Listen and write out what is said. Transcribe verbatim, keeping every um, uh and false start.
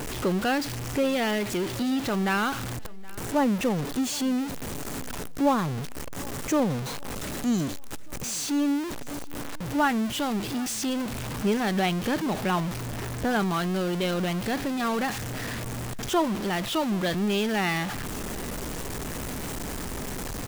cũng có cái uh, chữ y trong đó. Vạn trọng y xin. Vạn trọng y xin. Vạn trọng y xin nghĩa là đoàn kết một lòng, tức là mọi người đều đoàn kết với nhau đó. Trọng là trọng rỉnh nghĩa là